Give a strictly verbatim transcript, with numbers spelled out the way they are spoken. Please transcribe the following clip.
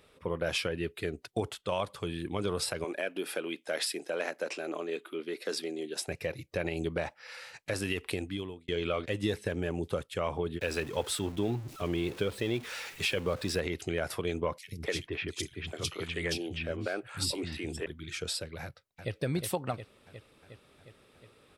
porodása egyébként ott tart, hogy Magyarországon erdőfelújítás szinte lehetetlen anélkül véghez vinni, hogy azt ne kerítenénk be. Ez egyébként biológiailag egyértelműen mutatja, hogy ez egy abszurdum, ami történik, és ebbe a tizenhét milliárd forintba a kerítésépítésnek a költsége nincsen benne, ami szintén bilis összeg lehet. Értem, mit fognak...